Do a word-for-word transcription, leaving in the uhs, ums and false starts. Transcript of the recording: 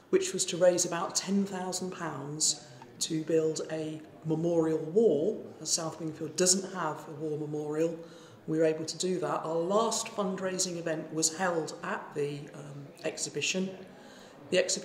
which was to raise about ten thousand pounds to build a memorial wall. As South Wingfield doesn't have a war memorial, we were able to do that. Our last fundraising event was held at the um, exhibition. The exhibition